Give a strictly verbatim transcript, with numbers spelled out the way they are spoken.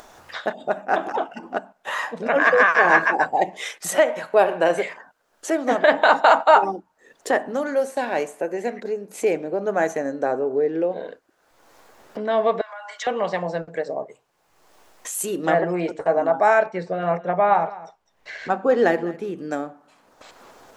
Non lo sai. Sai guarda, se sei una bravissima cioè non lo sai, state sempre insieme. Quando mai se n'è andato quello? Ehm, no vabbè, ma di giorno siamo sempre soli. Sì, ma cioè lui sta da una parte, io sto da un'altra parte. Ma quella è routine.